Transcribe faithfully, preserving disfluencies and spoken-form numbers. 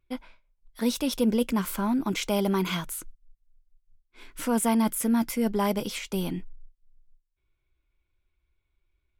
richte ich den Blick nach vorn und stähle mein Herz. Vor seiner Zimmertür bleibe ich stehen.